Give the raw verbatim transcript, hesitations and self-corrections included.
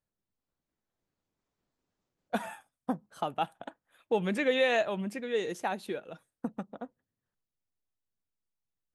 好吧，我们这个月我们这个月也下雪了。